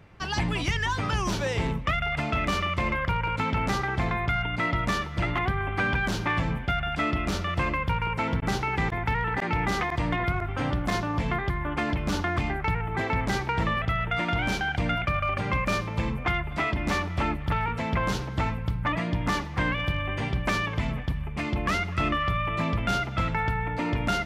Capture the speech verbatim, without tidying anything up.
Like we in a movie.